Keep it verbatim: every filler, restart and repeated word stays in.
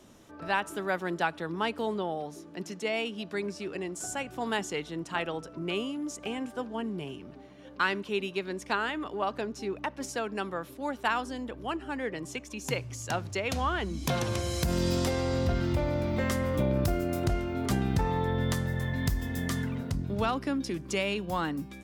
That's the Reverend Doctor Michael Knowles, and today he brings you an insightful message entitled Names and the One Name. I'm Katie Givens-Keim. Welcome to episode number four thousand one hundred sixty-six of Day One. Welcome to Day One.